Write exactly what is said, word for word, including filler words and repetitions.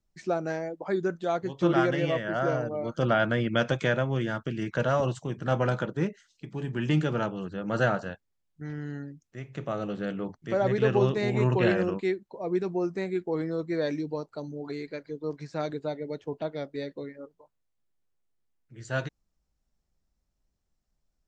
लाना है भाई, उधर जाके वो तो चोरी लाना ही करके है वापस ले यार, आऊंगा। वो तो लाना ही। मैं तो कह रहा हूँ वो यहाँ पे लेकर आ और उसको इतना बड़ा कर दे कि पूरी बिल्डिंग के बराबर हो जाए, मजा आ जाए। हम्म। देख के पागल हो जाए लोग, पर देखने अभी के तो लिए रो बोलते हैं कि उड़ उड़ के आए कोहिनूर लोग। की अभी तो बोलते हैं कि कोहिनूर की वैल्यू बहुत कम हो गई है करके, तो घिसा घिसा के बहुत छोटा कर दिया है कोहिनूर को। घिसा